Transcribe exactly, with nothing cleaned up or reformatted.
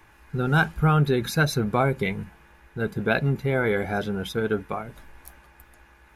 Though not prone to excessive barking, the Tibetan Terrier has an assertive bark.